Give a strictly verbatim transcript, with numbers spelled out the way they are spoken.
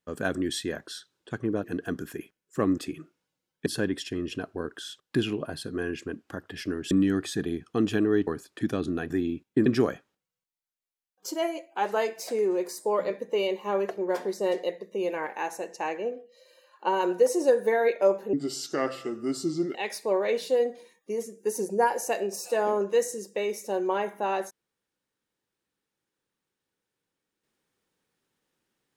of Avenue C X, talking about an empathy from Teen. Site Exchange Network's digital asset management practitioners in New York City on January fourth, two thousand nine. The Enjoy. Today, I'd like to explore empathy and how we can represent empathy in our asset tagging. Um, this is a very open discussion. This is an exploration. This, this is not set in stone. This is based on my thoughts.